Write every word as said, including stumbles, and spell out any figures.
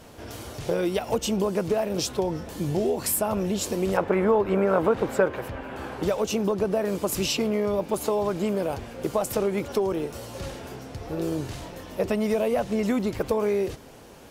Я очень благодарен, что Бог сам лично меня привел именно в эту церковь. Я очень благодарен посвящению апостола Владимира и пастору Виктории. Это невероятные люди, которые